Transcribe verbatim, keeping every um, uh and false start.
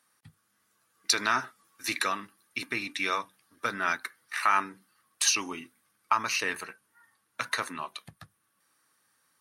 Dyna ddigon i beidio bynnag rhan trwy, am y llyfr, y cyfnod.